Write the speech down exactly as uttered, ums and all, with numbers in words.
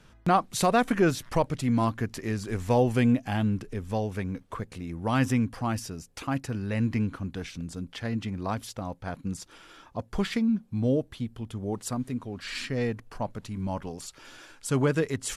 Now, South Africa's property market is evolving and evolving quickly. Rising prices, tighter lending conditions and changing lifestyle patterns are pushing more people towards something called shared property models. So whether it's